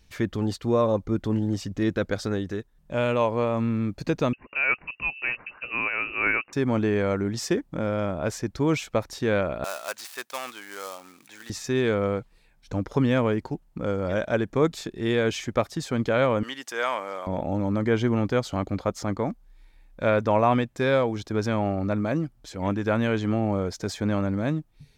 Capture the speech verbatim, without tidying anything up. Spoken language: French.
Fais ton histoire, un peu ton unicité, ta personnalité. Alors, euh, peut-être un... Moi, les, euh, le lycée, euh, assez tôt, je suis parti à, à dix-sept ans du, euh, du lycée, euh, j'étais en première euh, éco euh, à, à l'époque, et euh, je suis parti sur une carrière euh, militaire, euh, en, en engagé volontaire sur un contrat de cinq ans, euh, dans l'armée de terre où j'étais basé en Allemagne, sur un des derniers régiments euh, stationnés en Allemagne.